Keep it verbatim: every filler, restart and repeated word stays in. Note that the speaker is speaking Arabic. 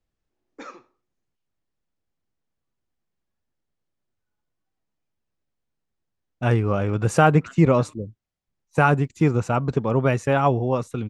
ايوه ايوه، ده ساعة دي كتير اصلا. ساعة دي كتير، ده ساعات بتبقى ربع ساعة وهو اصلا